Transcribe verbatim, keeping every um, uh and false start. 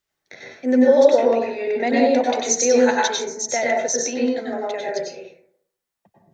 In the post-war period, many adopted steel hatches instead for speed and longevity.